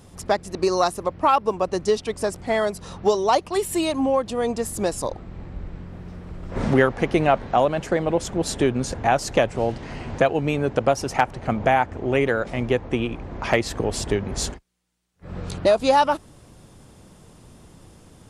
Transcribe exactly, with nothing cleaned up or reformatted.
Expected to be less of a problem, but the district says parents will likely see it more during dismissal. We are picking up elementary and middle school students as scheduled. That will mean that the buses have to come back later and get the high school students. Now, if you have a